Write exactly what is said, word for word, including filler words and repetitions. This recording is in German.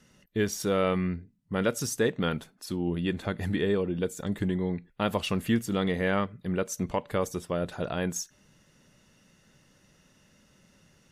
ist ähm, mein letztes Statement zu Jeden Tag N B A oder die letzte Ankündigung einfach schon viel zu lange her. Im letzten Podcast, das war ja Teil eins,